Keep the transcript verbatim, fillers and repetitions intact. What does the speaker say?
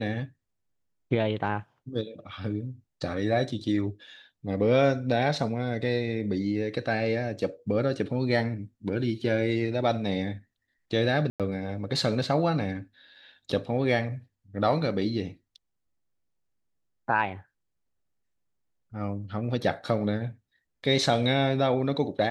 nè. Ghê vậy ta. Về- ừ, trời đá chiều chiều mà bữa đá xong á cái bị cái tay á chụp, bữa đó chụp không có găng, bữa đi chơi đá banh nè, chơi đá bình thường à mà cái sân nó xấu quá nè, chụp không có găng, rồi đón rồi bị gì. Tai à? Không, không phải chặt không nữa, cái sân á đâu nó có cục đá